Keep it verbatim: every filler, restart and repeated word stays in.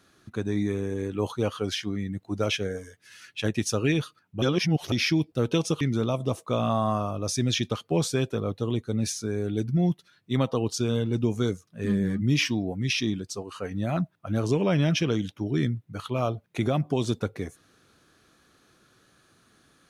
כדי להוכיח איזושהי נקודה ש... שהייתי צריך. בגלל שמוכישות, אתה יותר צריך, אם זה לאו דווקא לשים איזושהי תחפושת, אלא יותר להיכנס לדמות, אם אתה רוצה לדובב mm-hmm. מישהו או מישהי לצורך העניין. אני אחזור לעניין של האלתורים בכלל, כי גם פה זה תקף.